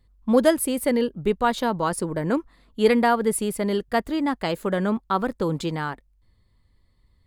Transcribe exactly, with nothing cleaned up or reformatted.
முதல் சீசனில் பிபாஷா பாசுவுடனும், இரண்டாவது சீசனில் கத்ரீனா கைஃபுடனும் அவர் தோன்றினார்.